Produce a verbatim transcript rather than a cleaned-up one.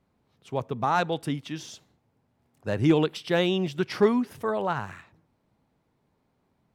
It's what the Bible teaches, that He'll exchange the truth for a lie.